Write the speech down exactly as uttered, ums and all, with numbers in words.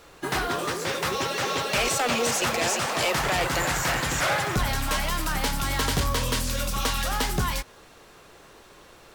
Essa música é pra dançar.